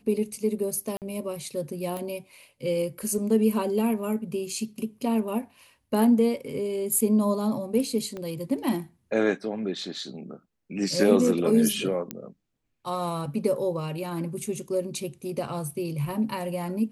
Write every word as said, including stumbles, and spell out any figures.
belirtileri göstermeye başladı. Yani e, kızımda bir haller var, bir değişiklikler var. Ben de e, senin oğlan on beş yaşındaydı, değil mi? Evet, on beş yaşında. Liseye Evet, o hazırlanıyor şu yüzden. anda. Aa, bir de o var. Yani bu çocukların çektiği de az değil. Hem ergenlik